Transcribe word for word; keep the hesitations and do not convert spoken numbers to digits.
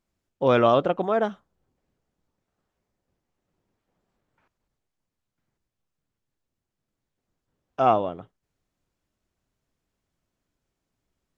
¿O de la otra cómo era? Ah, bueno.